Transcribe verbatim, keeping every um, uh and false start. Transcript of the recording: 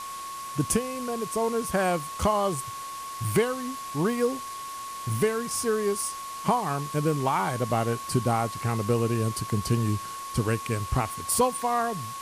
The team and its owners have caused very real, very serious harm and then lied about it to dodge accountability and to continue to rake in profits. So far,